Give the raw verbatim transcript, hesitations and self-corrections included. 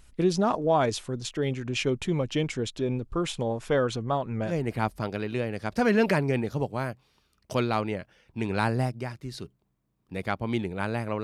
It is not wise for the stranger to show too much interest in the personal affairs of mountain men นะครับฟังกันเรื่อยๆนะครับถ้าเป็นเรื่องการเงินเนี่ยเขาบอกว่าคนเราเนี่ยหนึ่งล้านแรกยากที่สุดนะครับพอมีหนึ่งล้านแรกเรา